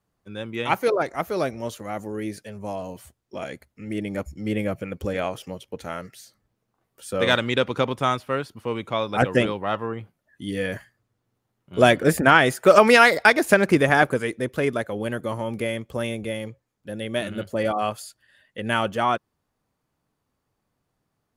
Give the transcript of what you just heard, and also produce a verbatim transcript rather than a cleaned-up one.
in the N B A? I feel like I feel like most rivalries involve like meeting up meeting up in the playoffs multiple times. So they got to meet up a couple times first before we call it like I a think, real rivalry. Yeah. Mm. Like it's nice. I mean, I, I guess technically they have because they, they played like a winner go home game, playing game. Then they met mm-hmm. in the playoffs, and now Ja